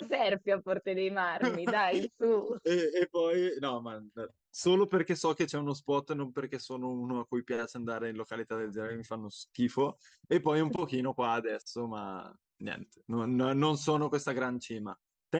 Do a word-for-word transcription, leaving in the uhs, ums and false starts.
surfi a Porte dei Marmi, dai, su. E, e poi, no, ma solo perché so che c'è uno spot, non perché sono uno a cui piace andare in località del genere, mi fanno schifo. E poi un pochino qua adesso, ma niente, non, non sono questa gran cima. Te